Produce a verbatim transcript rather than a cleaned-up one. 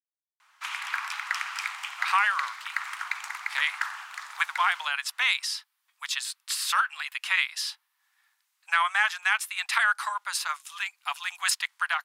hierarchy, okay, with the Bible at its base, which is certainly the case. Now imagine that's the entire corpus of, ling- of linguistic production.